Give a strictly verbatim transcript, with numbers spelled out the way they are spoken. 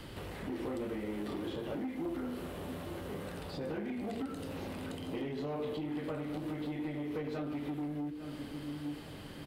Des fois, il y avait sept à huit couples. sept à huit couples. Et les autres qui n'étaient pas des couples, qui étaient les paysans qui étaient venus.